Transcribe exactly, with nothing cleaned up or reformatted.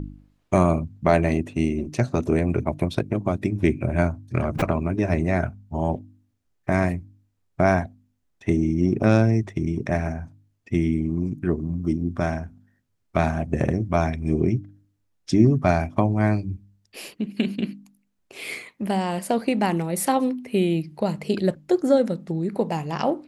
Ờ, Bài này thì chắc là tụi em được học trong sách giáo khoa tiếng Việt rồi ha. Rồi bắt đầu nói với thầy nha. Một, hai, ba. Thị ơi thị à, thị rụng bị bà, bà để bà ngửi, chứ bà không ăn. Và sau khi bà nói xong thì quả thị lập tức rơi vào túi của bà lão.